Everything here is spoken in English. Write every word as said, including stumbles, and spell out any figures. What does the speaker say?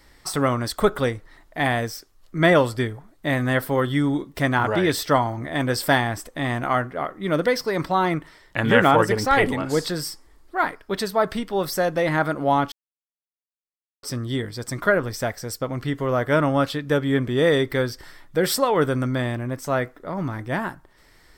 testosterone as quickly as males do, and therefore you cannot right. be as strong and as fast, and are, are you know they're basically implying and you're not as exciting, which is right, which is why people have said they haven't watched in years. It's incredibly sexist, but when people are like, I don't watch it W N B A because they're slower than the men, and it's like, oh my god.